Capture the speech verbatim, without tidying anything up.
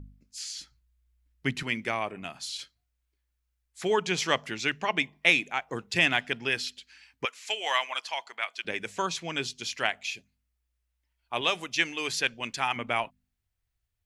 between God and us. Four disruptors. There are probably eight or ten I could list, but four I want to talk about today. The first one is distraction. I love what Jim Lewis said one time about